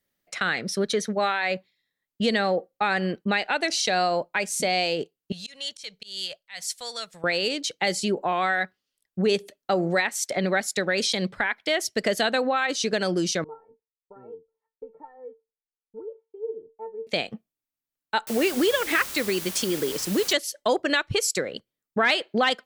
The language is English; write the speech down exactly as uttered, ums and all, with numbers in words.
times, which is why, you know, on my other show, I say you need to be as full of rage as you are with a rest and restoration practice, because otherwise you're going to lose your mind, right? Because we see everything. Uh, we, we don't have to read the tea leaves. We just open up history, right? Like